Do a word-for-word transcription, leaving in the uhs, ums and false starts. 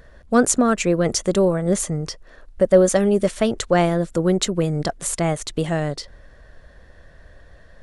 Once Marjorie went to the door and listened, but there was only the faint wail of the winter wind up the stairs to be heard.